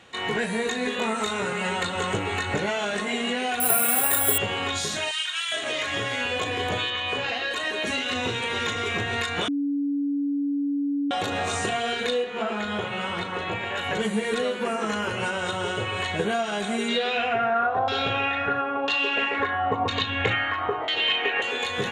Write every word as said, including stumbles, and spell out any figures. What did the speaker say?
राहिया